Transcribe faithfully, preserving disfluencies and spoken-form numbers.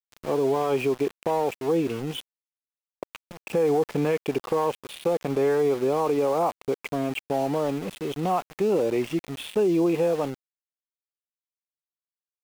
Otherwise, you'll get false readings. Okay, we're connected across the secondary of the audio output transformer, and this is not good. As you can see, we have an